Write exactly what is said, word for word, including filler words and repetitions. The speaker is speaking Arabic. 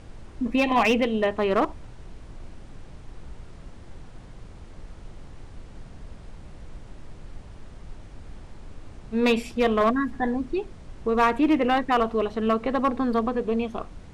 وفيها مواعيد الطيارات. ماشي يلا، وانا هستناكي وابعتيلي دلوقتي على طول، عشان لو كده برضو نظبط الدنيا سوا.